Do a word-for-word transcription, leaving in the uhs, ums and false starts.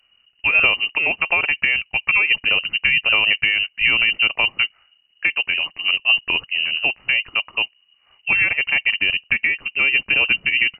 Well, totta kai tees, koska soijattajat teitä on tees, jos ei saa panna. Keito pisahtui antoakin sen otteiktakto. Voi järjestää käteen, että teekö soijattajat teet.